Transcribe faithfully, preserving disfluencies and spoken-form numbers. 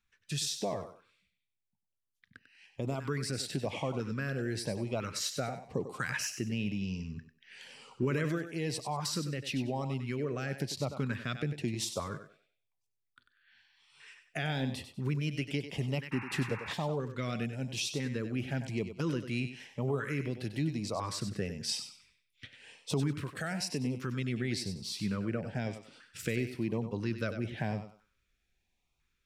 to start. And that brings us to the heart of the matter, is that we got to stop procrastinating. Whatever is awesome that you want in your life, it's not going to happen till you start. And we need to get connected to the power of God and understand that we have the ability and we're able to do these awesome things. So we procrastinate for many reasons. You know, we don't have faith. We don't believe that we have